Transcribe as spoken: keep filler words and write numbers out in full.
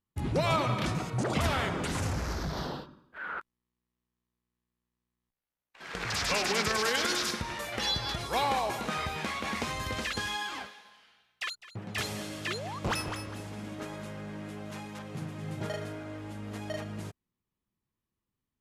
One, time! The winner is Rob!